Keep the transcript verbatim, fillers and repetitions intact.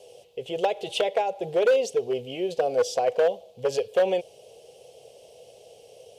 If you'd like to check out the goodies that we've used on this cycle, visit filming